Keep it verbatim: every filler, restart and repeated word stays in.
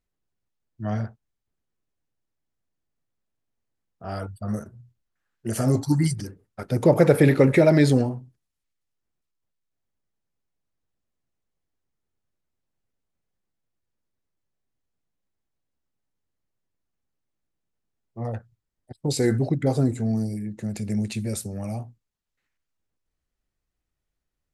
Ouais. Ah, le fameux, le fameux Covid. Ah, d'accord, après, tu as fait l'école que à la maison, hein. Ouais. Je pense qu'il y a eu beaucoup de personnes qui ont, qui ont été démotivées à ce moment-là.